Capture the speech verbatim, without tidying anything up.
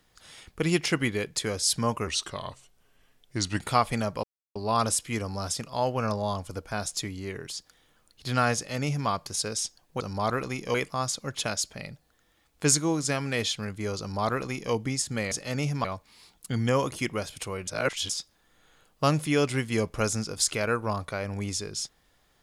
but he attributed it to a smoker's cough. He's been coughing up a lot of sputum lasting all winter long for the past two years. He denies any hemoptysis, with a moderately weight loss or chest pain. Physical examination reveals a moderately obese male with any hemoptysis and no acute respiratory distress. Lung fields reveal presence of scattered rhonchi and wheezes.